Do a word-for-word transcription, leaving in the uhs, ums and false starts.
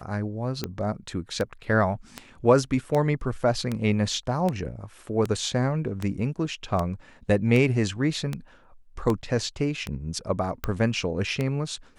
I was about to accept Carol was before me professing a nostalgia for the sound of the English tongue that made his recent protestations about provincial a shameless